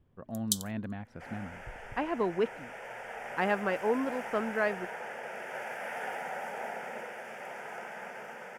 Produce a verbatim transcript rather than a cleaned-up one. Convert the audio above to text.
your own random access memory. I have a wiki. I have my own little thumb drive with